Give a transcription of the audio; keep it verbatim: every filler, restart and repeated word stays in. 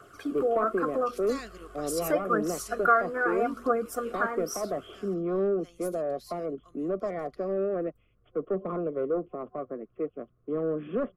people or a couple of cyclists. A gardener I employed sometimes. Se preoccupando de l'eau pour faire connaître ça. Ils ont juste